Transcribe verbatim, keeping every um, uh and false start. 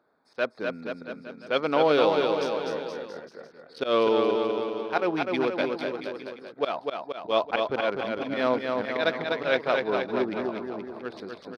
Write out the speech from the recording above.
Septum, septum, seven oils. So, how do we deal with that? Well, well, well, I put out an email. I got a couple of really, really, really, first is from